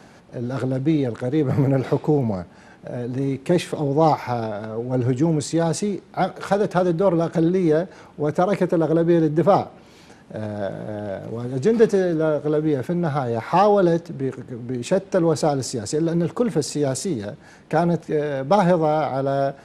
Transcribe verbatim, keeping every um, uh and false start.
الأغلبية القريبة من الحكومة لكشف أوضاعها والهجوم السياسي، أخذت هذا الدور الأقلية وتركت الأغلبية للدفاع. وأجندة الأغلبية في النهاية حاولت بشتى الوسائل السياسية، إلا أن الكلفة السياسية كانت باهظة على